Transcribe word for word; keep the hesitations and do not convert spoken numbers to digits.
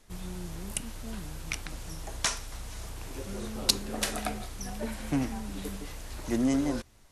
Ganyan yan.